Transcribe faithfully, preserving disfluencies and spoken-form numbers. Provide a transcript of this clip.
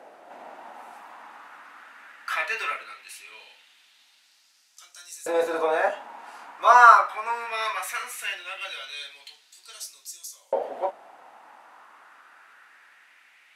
カテドラルなんですよ。簡単に説明するとね、まあこの馬、まあ、さんさいの中ではねもうトップクラスの強さを誇って